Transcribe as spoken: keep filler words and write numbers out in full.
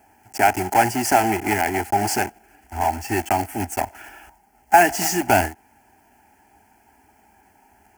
家庭关系上面越来越丰盛。好，我们谢谢庄副总。爱的记事本